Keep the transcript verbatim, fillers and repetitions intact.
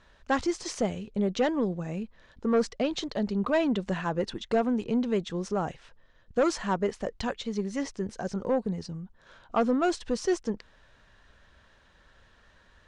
That is to say, in a general way, the most ancient and ingrained of the habits which govern the individual's life, those habits that touch his existence as an organism, are the most persistent